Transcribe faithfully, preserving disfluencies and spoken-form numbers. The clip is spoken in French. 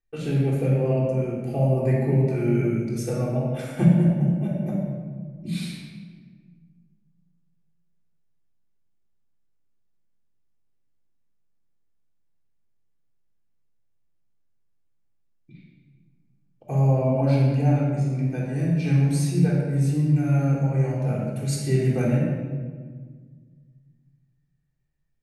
Il va falloir de prendre des cours de, de sa maman. Euh, moi, j'aime bien la cuisine italienne. J'aime aussi la cuisine euh, orientale, tout ce qui est libanais.